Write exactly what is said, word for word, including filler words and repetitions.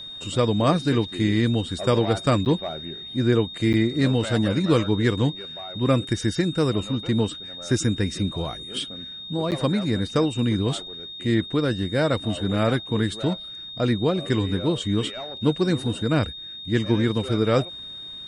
usado más de lo que hemos estado gastando y de lo que hemos añadido al gobierno durante sesenta de los últimos sesenta y cinco años. No hay familia en Estados Unidos que pueda llegar a funcionar con esto, al igual que los negocios no pueden funcionar y el gobierno federal